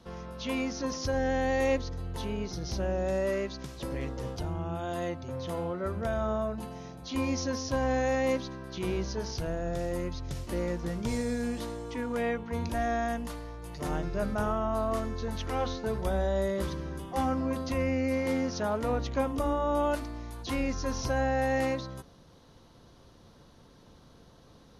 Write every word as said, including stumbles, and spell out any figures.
Jesus saves, Jesus saves, spread the tidings all around. Jesus saves, Jesus saves, bear the news to every land. Climb the mountains, cross the waves, onward 'tis our Lord's command. Jesus saves,